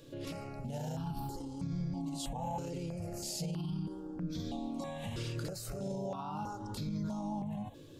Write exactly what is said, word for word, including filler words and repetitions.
Nothing is what it seems, 'cause we're walking on